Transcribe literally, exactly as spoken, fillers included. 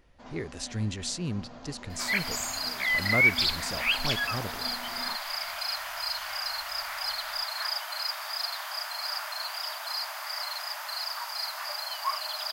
Here the stranger seemed disconcerted and muttered to himself quite audibly.